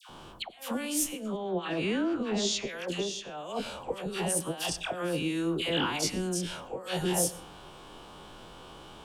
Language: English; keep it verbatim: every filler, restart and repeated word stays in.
Every single one of you who has shared this show, or who has left a review in iTunes, or who has